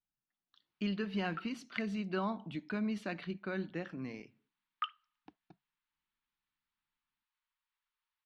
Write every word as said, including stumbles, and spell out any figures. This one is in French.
Il devient vice-président du Comice agricole d'Ernée.